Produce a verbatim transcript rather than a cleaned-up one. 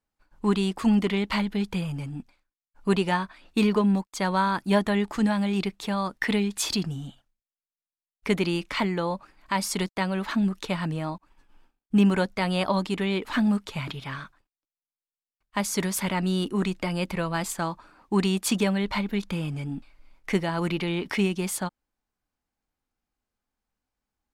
우리 궁들을 밟을 때에는 우리가 일곱 목자와 여덟 군왕을 일으켜 그를 치리니 그들이 칼로 아수르 땅을 황무케 하며 니므로 땅의 어귀를 황무케 하리라. 아수르 사람이 우리 땅에 들어와서 우리 지경을 밟을 때에는 그가 우리를 그에게서